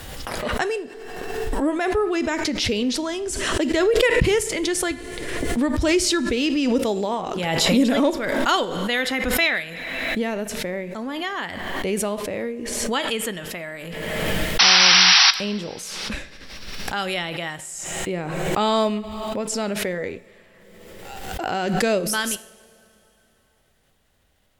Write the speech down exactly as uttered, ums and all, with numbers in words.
I mean, remember way back to changelings? Like, they would get pissed and just, like, replace your baby with a log. Yeah, changelings you know? were... Oh, they're a type of fairy. Yeah, that's a fairy. Oh, my God. They's all fairies. What isn't a fairy? Um, angels. Oh, yeah, I guess. Yeah. Um, what's not a fairy? Uh, ghosts. Mummy.